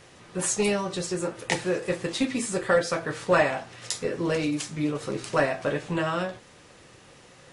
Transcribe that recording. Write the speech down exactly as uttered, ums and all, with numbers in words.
The snail just isn't, if the, if the two pieces of cardstock are flat, it lays beautifully flat, but if not,